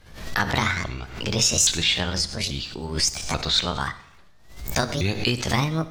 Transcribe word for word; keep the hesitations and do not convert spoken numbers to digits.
Abraham kdysi slyšel z božích úst tato slova. Tobě i tvému